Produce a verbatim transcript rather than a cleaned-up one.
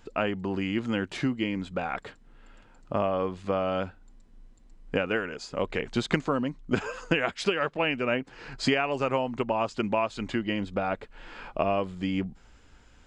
I believe, and they're two games back of, uh, yeah, there it is. Okay, just confirming. They actually are playing tonight. Seattle's at home to Boston. Boston two games back of the